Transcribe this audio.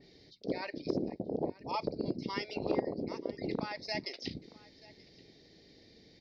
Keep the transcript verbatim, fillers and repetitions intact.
You gotta be optimum timing here is not three to five seconds.